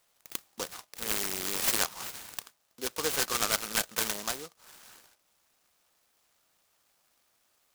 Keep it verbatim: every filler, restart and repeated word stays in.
Bueno, eh, sigamos. Después de hacer con la Reina de Mayo,